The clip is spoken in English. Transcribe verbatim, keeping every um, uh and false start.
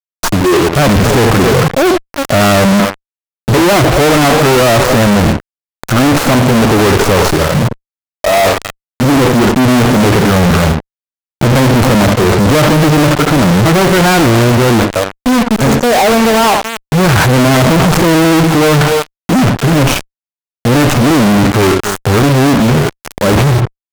Um, but yeah, holding out for us and drink something with the word Excelsior. Uh, even if you're eating it to make it your own drink. So thank you so much for listening. Jeff, thank you so much for coming. Well, thanks for having me. I enjoyed myself. Yeah, I learned a lot. Yeah, and uh, thank you so much for, yeah, pretty much, what it's doing for thirty-eight years. Like,